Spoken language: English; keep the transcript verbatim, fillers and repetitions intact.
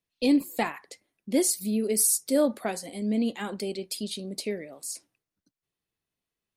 In fact, this view is still present in many outdated teaching materials.